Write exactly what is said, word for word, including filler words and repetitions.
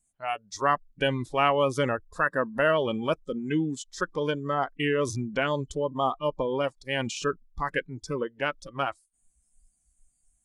I dropped them flowers in a cracker barrel and let the news trickle in my ears and down toward my upper left-hand shirt pocket until it got to my